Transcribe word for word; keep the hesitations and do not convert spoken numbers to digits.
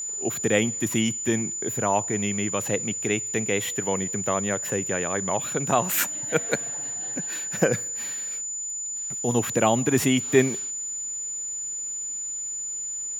Auf der einen Seite frage ich mich, was hat mich geritten gestern, als ich dem Daniel gesagt habe, ja, ja, ich mache das. Und auf der anderen Seite